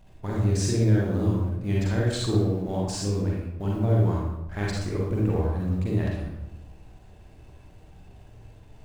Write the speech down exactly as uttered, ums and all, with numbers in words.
While he is sitting there alone, the entire school walks slowly, one by one, past the open door and look in at him.